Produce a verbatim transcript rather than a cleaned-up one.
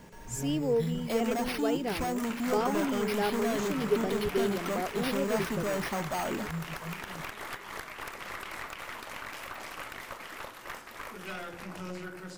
CoV ಎರಡು ವೈರಾಣು ಬಾಹುವಿನಿಂದ ಮನುಷ್ಯನಿಗೆ ಬಂದಿದೆ ಎಂಬ ಊಹೆಗಳಿದ್ದವು. Composer Chris